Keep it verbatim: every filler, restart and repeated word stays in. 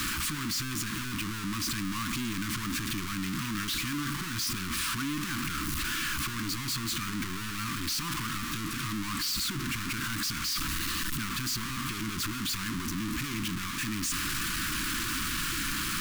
Ford says that eligible Mustang Mach-E and F one fifty Lightning owners can request their free adapter. Ford is also starting to roll out a software update that unlocks supercharger access. Now, Tesla updated its website with a new page about any